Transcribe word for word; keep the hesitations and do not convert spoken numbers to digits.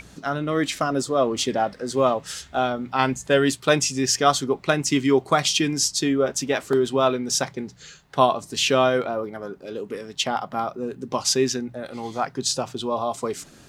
And a Norwich fan as well, we should add as well. Um, and there is plenty to discuss. We've got plenty of your questions to uh, to get through as well in the second part of the show. Uh, we're going to have a, a little bit of a chat about the, the buses and, and all that good stuff as well halfway through.